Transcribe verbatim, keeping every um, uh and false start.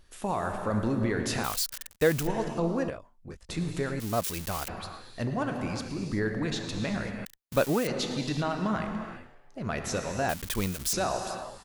Far from Bluebeard's house, there dwelt a widow with two very lovely daughters, and one of these Bluebeard wished to marry, but which he did not mind. They might settle that between themselves.